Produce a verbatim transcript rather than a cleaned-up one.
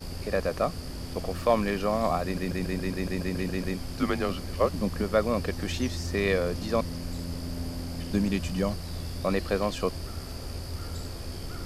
et la tata. Donc on forme les gens à des, des, des, des, des, des, des, des, des... de manière générale. Donc le wagon en quelques chiffres, c'est euh, dix ans, deux mille étudiants. On est présent sur